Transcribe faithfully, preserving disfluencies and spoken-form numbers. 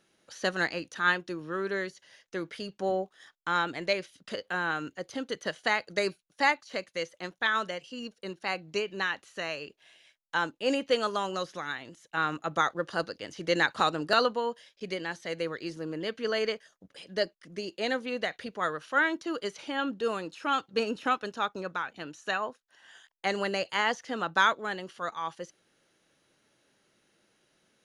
seven or eight times through Reuters, through people, um, and they've c- um, attempted to fact they've fact checked this and found that he in fact did not say um, anything along those lines um, about Republicans. He did not call them gullible. He did not say they were easily manipulated. The the interview that people are referring to is him doing Trump, being Trump and talking about himself. And when they asked him about running for office,